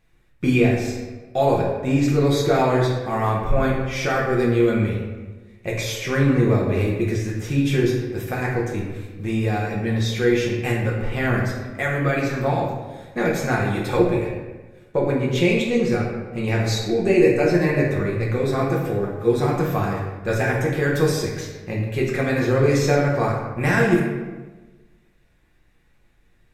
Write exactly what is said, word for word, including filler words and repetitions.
B S. All of it. These little scholars are on point, sharper than you and me. Extremely well behaved because the teachers, the faculty, the uh, administration, and the parents, everybody's involved. Now, it's not a utopia, but when you change things up and you have a school day that doesn't end at three, that goes on to four, goes on to five, does aftercare till six, and kids come in as early as seven o'clock, now you